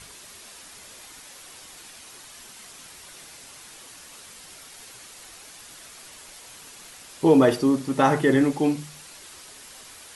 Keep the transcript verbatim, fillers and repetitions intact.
Pô, mas tu, tu tava querendo com...